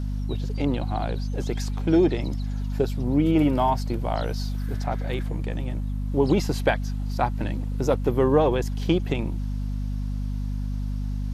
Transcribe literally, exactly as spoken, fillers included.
which is in your hives, is excluding this really nasty virus, the type A, from getting in. What we suspect is happening is that the Varroa is keeping